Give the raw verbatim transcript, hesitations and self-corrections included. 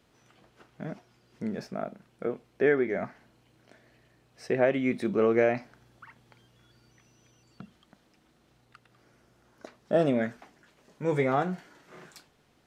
Oh, it's not. Oh, there we go. Say hi to YouTube, little guy. Anyway, moving on.